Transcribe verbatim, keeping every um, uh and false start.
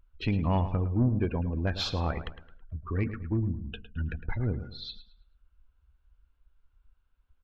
King Arthur wounded on the left side, a great wound and perilous.